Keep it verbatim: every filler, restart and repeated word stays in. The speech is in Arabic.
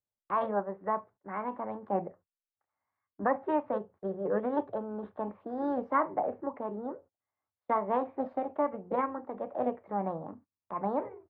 ايوه بالظبط، معانا كمان كده. بصي يا ستي، بيقولولك ان كان في شاب اسمه كريم شغال في شركة بتبيع منتجات إلكترونية. تمام.